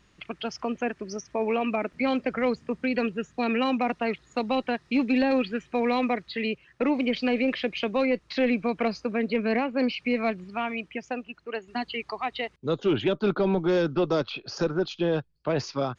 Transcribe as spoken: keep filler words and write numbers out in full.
podczas koncertów zespołu Lombard. Piątek Road to Freedom z zespołem Lombard, a już w sobotę jubileusz zespołu Lombard, czyli również największe przeboje, czyli po prostu będziemy razem śpiewać z wami piosenki, które znacie i kochacie. No cóż, ja tylko mogę dodać serdecznie Państwa